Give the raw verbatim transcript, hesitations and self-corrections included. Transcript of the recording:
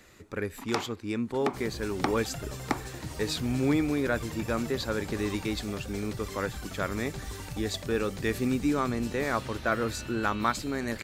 Precioso tiempo que es el vuestro. Es muy muy gratificante saber que dediquéis unos minutos para escucharme y espero definitivamente aportaros la máxima energía